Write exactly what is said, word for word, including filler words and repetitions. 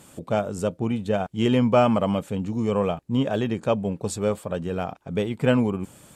u ka Zaporijia yelenba maramafɛnjugu yɔrɔ la ni ale de ka bon kosɛbɛ farajɛla a bɛ Ukraine woro